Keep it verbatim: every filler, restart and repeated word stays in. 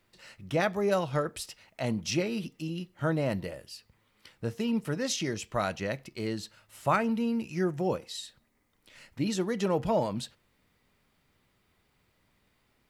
Gabrielle Herbst, and J E Hernandez. The theme for this year's project is Finding Your Voice. These original poems